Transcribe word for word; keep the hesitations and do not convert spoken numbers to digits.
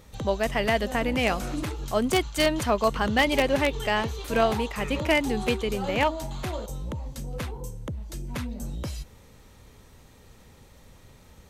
뭐가 달라도 다르네요. 언제쯤 저거 반반이라도 할까 부러움이 가득한 눈빛들인데요.